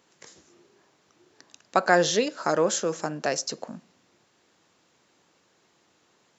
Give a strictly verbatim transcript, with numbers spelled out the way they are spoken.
покажи хорошую фантастику